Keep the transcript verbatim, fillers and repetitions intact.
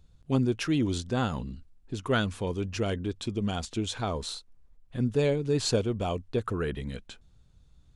When the tree was down, his grandfather dragged it to the master's house, and there they set about decorating it.